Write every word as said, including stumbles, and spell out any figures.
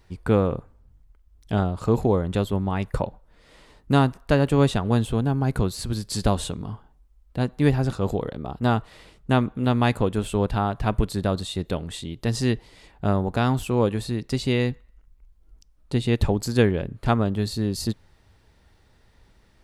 一个呃合伙人叫做 Michael。那大家就会想问说，那 Michael 是不是知道什么？但因为他是合伙人嘛，那那那 Michael 就说他他不知道这些东西。但是呃，我刚刚说了，就是这些这些投资的人，他们就是是